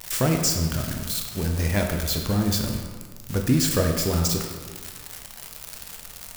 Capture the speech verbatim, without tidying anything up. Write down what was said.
frights sometimes when they happen to surprise him, but these frights lasted